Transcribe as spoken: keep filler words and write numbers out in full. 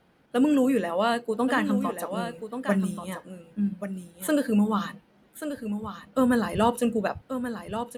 แล้วมึงรู้อยู่แล้วว่ากูต้องการคำตอบจากมึงกูต้องการคำตอบจากมึงวันนี้ซึ่งก็คือเมื่อวานซึ่งก็คือเมื่อวานเออมันหลายรอบจนกูแบบเออมันหลายรอบจ